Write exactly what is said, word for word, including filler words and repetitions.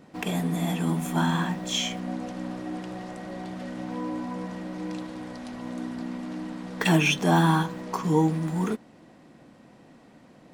generować każda komórka